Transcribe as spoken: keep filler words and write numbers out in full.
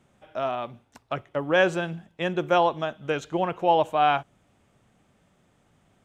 uh, a, a resin in development that's going to qualify